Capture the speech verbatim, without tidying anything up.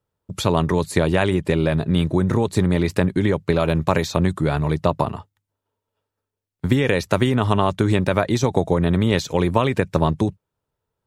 Uppsalan Ruotsia jäljitellen niin kuin ruotsinmielisten ylioppilaiden parissa nykyään oli tapana. Viereistä viinahanaa tyhjentävä isokokoinen mies oli valitettavan tuttu.